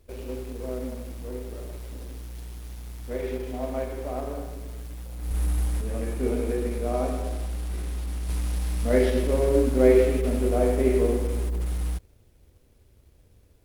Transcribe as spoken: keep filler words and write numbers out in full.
Gracious and Almighty Father, the only true and living God, merciful and gracious unto thy people,